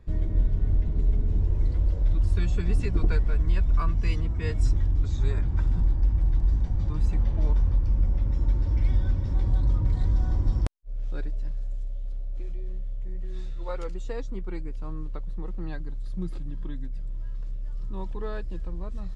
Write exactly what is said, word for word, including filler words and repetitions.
Тут все еще висит вот это «нет антенне пять джи» до сих пор. Смотрите. Говорю, обещаешь не прыгать? Он такой смотрит на меня, говорит, в смысле не прыгать? Ну аккуратнее там, ладно?